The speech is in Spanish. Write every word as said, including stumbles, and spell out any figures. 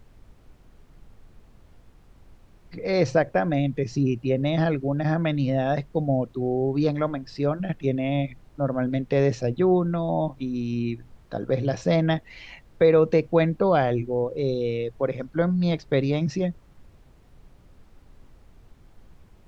Exactamente, si tienes algunas amenidades como tú bien lo mencionas, tienes normalmente desayuno y tal vez la cena, pero te cuento algo, eh, por ejemplo, en mi experiencia,